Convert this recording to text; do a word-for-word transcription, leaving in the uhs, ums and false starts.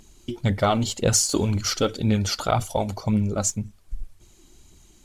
Gegner gar nicht erst so ungestört in den Strafraum kommen lassen.